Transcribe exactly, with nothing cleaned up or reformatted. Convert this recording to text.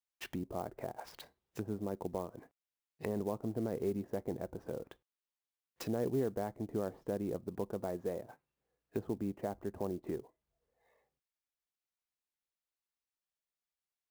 H B Podcast. This is Michael Bond, and welcome to my eighty-second episode. Tonight we are back into our study of the book of Isaiah. This will be chapter twenty-two.